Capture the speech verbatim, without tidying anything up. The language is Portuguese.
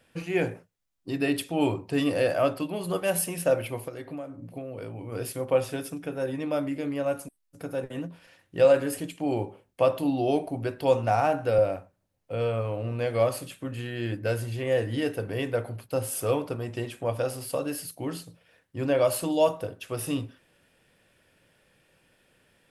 dia. E daí, tipo, tem é, é tudo uns nomes assim, sabe? Tipo, eu falei com, uma, com eu- esse meu parceiro de Santa Catarina e uma amiga minha lá de Santa Catarina, e ela disse que, tipo, Pato Louco, Betonada, ah, um negócio, tipo, de, das engenharia também, da computação também tem, tipo, uma festa só desses cursos, e o negócio lota. Tipo assim,